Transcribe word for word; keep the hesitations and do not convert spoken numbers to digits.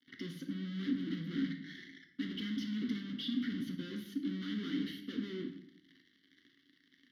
this all over. I began to note down key principles in my life that will